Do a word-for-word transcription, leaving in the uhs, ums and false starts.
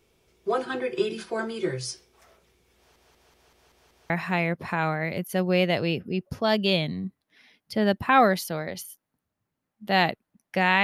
one hundred eighty-four meters. Our higher power. It's a way that we, we plug in to the power source that guides